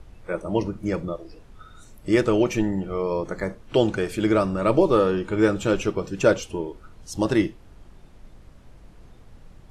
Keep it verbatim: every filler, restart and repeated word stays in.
а может быть не обнаружил. И это очень э, такая тонкая филигранная работа. И когда я начинаю человеку отвечать, что смотри,